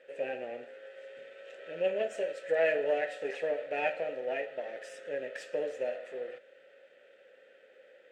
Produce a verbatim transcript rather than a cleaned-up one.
fan on. And then once it's dry, we'll actually throw it back on the light box and expose that for